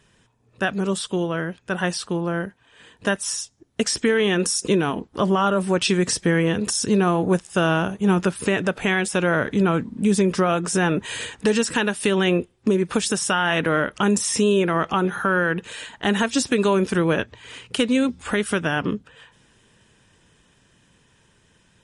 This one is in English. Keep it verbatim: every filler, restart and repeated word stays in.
that middle schooler, that high schooler that's experienced, you know, a lot of what you've experienced, you know, with the, you know, the, fa- the parents that are, you know, using drugs, and they're just kind of feeling maybe pushed aside or unseen or unheard and have just been going through it. Can you pray for them?